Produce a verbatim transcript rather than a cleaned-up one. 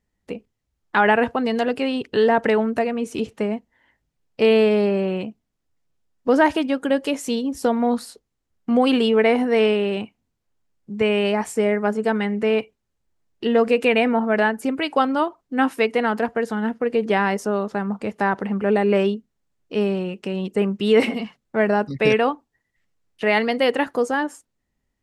Ahora respondiendo a lo que di, la pregunta que me hiciste, eh, vos sabes que yo creo que sí, somos muy libres de, de hacer básicamente lo que queremos, ¿verdad? Siempre y cuando no afecten a otras personas, porque ya eso sabemos que está, por ejemplo, la ley eh, que te impide, ¿verdad? Pero realmente hay otras cosas